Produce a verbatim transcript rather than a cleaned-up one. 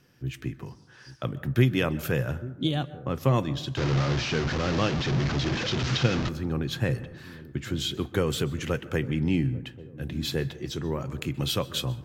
Rich people. I mean, completely unfair. Yeah. My father used to tell an Irish joke, and I liked him because it sort of turned the thing on its head, which was, a girl said, would you like to paint me nude? And he said, it's all right if I keep my socks on.